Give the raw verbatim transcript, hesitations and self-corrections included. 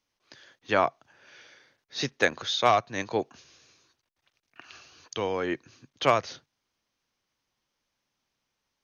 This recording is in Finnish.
Ja sitten kun saat niinku toi, saat